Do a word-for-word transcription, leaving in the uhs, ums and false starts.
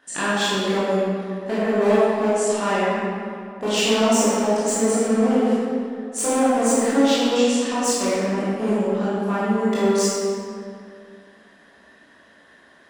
was actually going, then her love pulsed higher. But she also felt a sense of relief, somewhat as a conscientious housebreaker might feel upon finding the doors